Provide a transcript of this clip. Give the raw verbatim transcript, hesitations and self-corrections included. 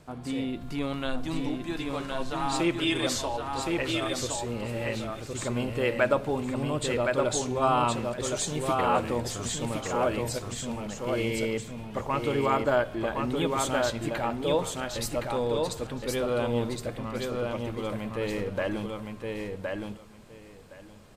Di, sì. di, un, di un di, dubbio di, di qualcosa sì, irrisolto sì, esatto, esatto, sì, esatto, praticamente sì. Beh, dopo ognuno ci ha dato la sua, il suo significato, il suo significato e per quanto riguarda il mio personale significato è stato, è stato un periodo della mia vita che non è stato particolarmente bello